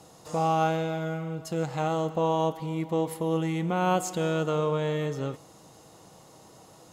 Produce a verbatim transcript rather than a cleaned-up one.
fire to help all people fully master the ways of